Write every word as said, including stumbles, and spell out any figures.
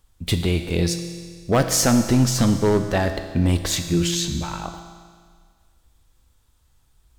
today is, what's something simple that makes you smile?